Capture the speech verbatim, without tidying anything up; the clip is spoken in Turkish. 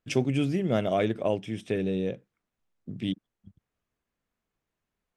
Çok ucuz değil mi? Hani aylık altı yüz T L'ye bir